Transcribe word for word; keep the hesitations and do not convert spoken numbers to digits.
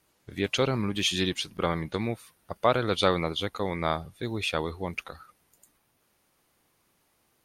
"Wieczorem ludzie siedzieli przed bramami domów, a pary leżały nad rzeką na wyłysiałych łączkach."